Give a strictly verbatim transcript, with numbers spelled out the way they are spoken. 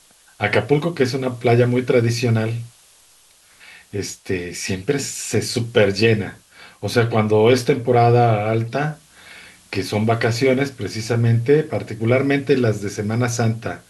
Acapulco, que es una playa muy tradicional, este, siempre se super llena. O sea, cuando es temporada alta, que son vacaciones precisamente, particularmente las de Semana Santa